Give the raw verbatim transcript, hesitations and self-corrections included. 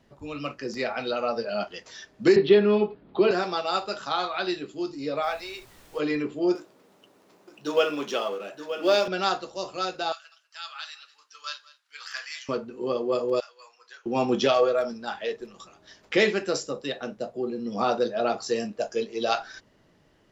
الحكومة المركزية عن الأراضي العراقية. بالجنوب كلها مناطق خاضعة لنفوذ إيراني ولنفوذ دول مجاورة، دول ومناطق أخرى تابعة لنفوذ دول بالخليج ومجاورة من ناحية أخرى. كيف تستطيع أن تقول أنه هذا العراق سينتقل إلى